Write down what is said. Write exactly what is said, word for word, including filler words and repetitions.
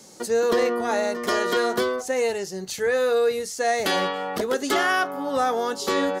To be quiet, cause you'll say it isn't true. You say, hey, you are the apple, I want you